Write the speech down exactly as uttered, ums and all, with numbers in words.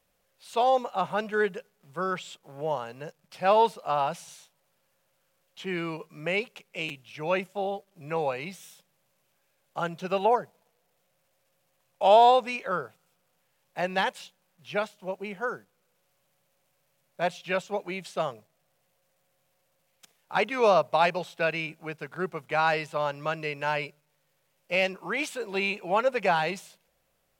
Psalm one hundred, verse one, tells us to make a joyful noise unto the Lord, all the earth. And that's just what we heard. That's just what we've sung. I do a Bible study with a group of guys on Monday night, and recently one of the guys